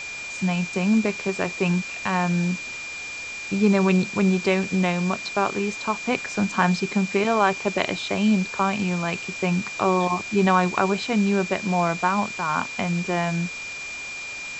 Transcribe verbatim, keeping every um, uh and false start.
fascinating because I think, um, you know, when when you don't know much about these topics, sometimes you can feel like a bit ashamed, can't you? Like you think, oh, you know, I, I wish I knew a bit more about that. And um,